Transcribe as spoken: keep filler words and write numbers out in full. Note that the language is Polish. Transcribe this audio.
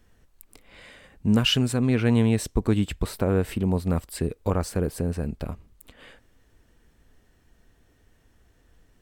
Naszym zamierzeniem jest pogodzić postawę filmoznawcy oraz recenzenta.